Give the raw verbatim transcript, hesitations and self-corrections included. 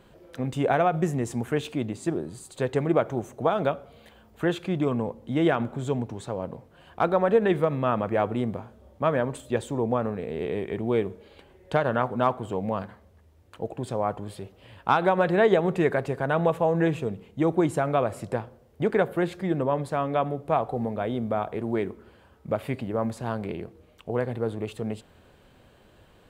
nti alaba business mu Fresh Kid temuli batuufu kubanga Fresh Kid ono ye yamukuza omutuusa wano agamba tenda iva mama bya bulimba mama yamutu yasula omwana eruweru tata nakuza omwana okutuusa watuuse agamba tera yamuteekateeka namwa foundation y'okweyisanga abasita jukira Fresh Kid ono bamusanga mu paako omwo ng'ayimba eruweru bafiki gye bamusanga eyo okulabika nti bazuula ekitone